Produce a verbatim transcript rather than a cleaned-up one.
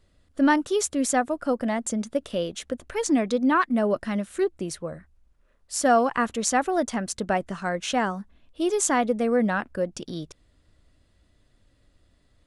The monkeys threw several coconuts into the cage, but the prisoner did not know what kind of fruit these were. So, after several attempts to bite the hard shell, he decided they were not good to eat.